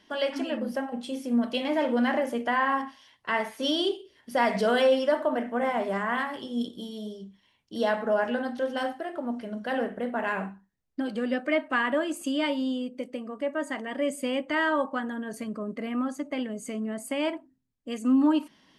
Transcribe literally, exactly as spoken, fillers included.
Con leche me gusta muchísimo. ¿Tienes alguna receta así? O sea, yo he ido a comer por allá y, y, y a probarlo en otros lados, pero como que nunca lo he preparado. No, yo lo preparo y sí, ahí te tengo que pasar la receta o cuando nos encontremos te lo enseño a hacer. Es muy fácil.